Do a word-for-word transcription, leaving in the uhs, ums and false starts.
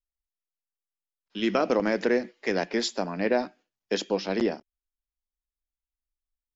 Li va prometre que d'aquesta manera es posaria.